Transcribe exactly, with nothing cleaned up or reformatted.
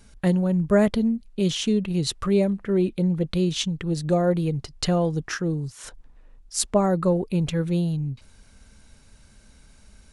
And when Breton issued his peremptory invitation to his guardian to tell the truth, Spargo intervened.